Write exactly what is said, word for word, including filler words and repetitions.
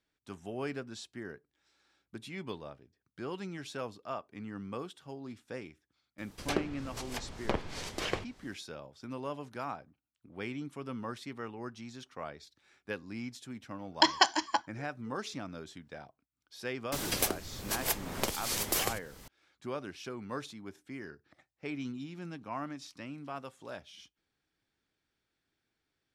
devoid of the Spirit. But you, beloved, building yourselves up in your most holy faith and praying in the Holy Spirit, keep yourselves in the love of God, waiting for the mercy of our Lord Jesus Christ that leads to eternal life. And have mercy on those who doubt. Save others by snatching them out of the fire. To others show mercy with fear, hating even the garment stained by the flesh.